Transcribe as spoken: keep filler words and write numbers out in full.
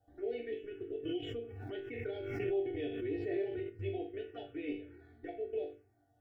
Não é investimento robusto, mas que traz desenvolvimento. Esse é realmente desenvolvimento da penha. E a população